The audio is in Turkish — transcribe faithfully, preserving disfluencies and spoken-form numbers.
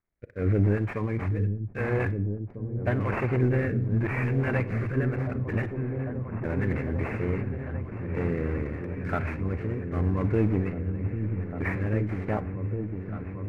Ee, ben o şekilde düşünerek söylemesem bile öyle bir şeyi e, karşımdakinin anladığı gibi düşünerek yapmadığı gibi